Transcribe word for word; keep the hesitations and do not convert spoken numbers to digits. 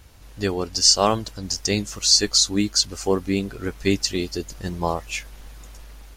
They were disarmed and detained for six weeks before being repatriated in March.